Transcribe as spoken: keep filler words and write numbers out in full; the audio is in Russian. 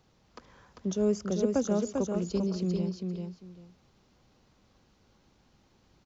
джой скажи пожалуйста сколько людей на земле